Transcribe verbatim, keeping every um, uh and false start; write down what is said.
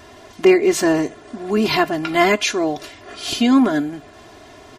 there is a, we have a natural human